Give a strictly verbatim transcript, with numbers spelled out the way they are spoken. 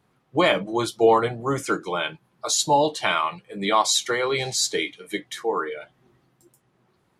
Webb was born in Rutherglen, a small town in the Australian state of Victoria.